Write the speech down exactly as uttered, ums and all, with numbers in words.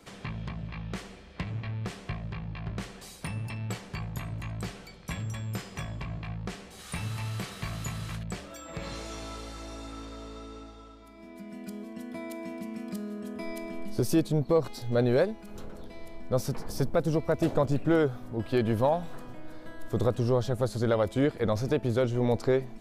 Ceci est une porte manuelle. Ce n'est pas toujours pratique quand il pleut ou qu'il y ait du vent. Il faudra toujours à chaque fois sortir de la voiture. Et dans cet épisode, je vais vous montrer